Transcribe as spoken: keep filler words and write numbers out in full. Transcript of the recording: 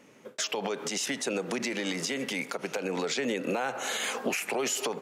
чтобы действительно выделили деньги, капитальные вложения на устройство